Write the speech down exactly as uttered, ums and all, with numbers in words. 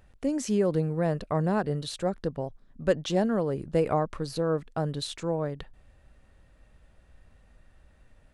Things yielding rent are not indestructible, but generally they are preserved undestroyed.